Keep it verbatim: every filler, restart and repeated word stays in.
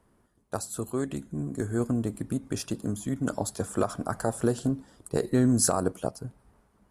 Das zu Rödingen gehörende Gebiet besteht im Süden aus der flachen Ackerflächen der Ilm-Saale-Platte.